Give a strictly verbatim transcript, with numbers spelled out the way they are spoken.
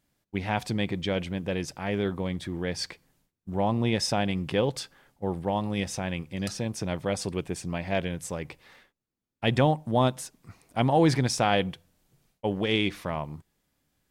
we have to make a judgment that is either going to risk wrongly assigning guilt or wrongly assigning innocence. And I've wrestled with this in my head, and it's like, I don't want, I'm always going to side away from